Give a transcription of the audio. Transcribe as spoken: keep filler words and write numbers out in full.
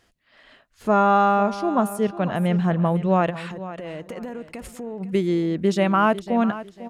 فشو مصيركن أمام هالموضوع؟ رح تقدروا تكفوا بجامعاتكن